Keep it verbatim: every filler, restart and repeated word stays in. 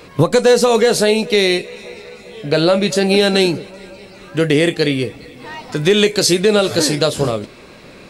वक्त ऐसा हो गया सही कि गल्लां भी चंगियां नहीं जो ढेर करिए तो दिल एक कसीदे नाल कसीदा सुनावे।